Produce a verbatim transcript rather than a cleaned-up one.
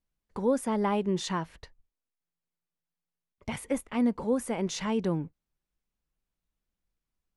großer Leidenschaft. Das ist eine große Entscheidung.